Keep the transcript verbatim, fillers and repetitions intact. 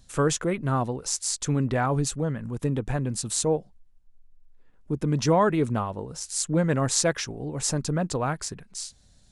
first great novelists to endow his women with independence of soul. With the majority of novelists, women are sexual or sentimental accidents.